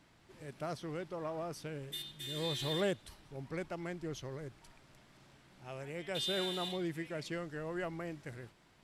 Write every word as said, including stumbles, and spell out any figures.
está sujeto a la base de obsoleto, completamente obsoleto. Habría que hacer una modificación que obviamente